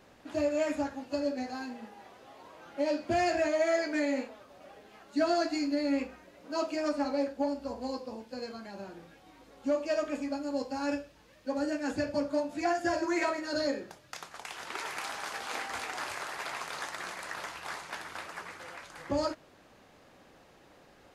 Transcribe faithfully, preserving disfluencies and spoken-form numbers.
Esa que ustedes me dan. El P R M, yo, Ginette, no quiero saber cuántos votos ustedes van a dar. Yo quiero que si van a votar, lo vayan a hacer por confianza en Luis Abinader. Por